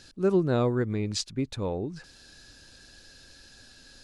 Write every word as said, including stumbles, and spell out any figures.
Little now remains to be told.